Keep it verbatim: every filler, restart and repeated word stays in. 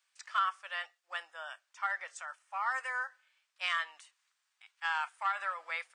confident when the targets are farther and uh, farther away from